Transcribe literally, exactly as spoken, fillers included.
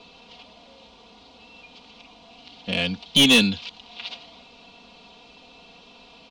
And Keenan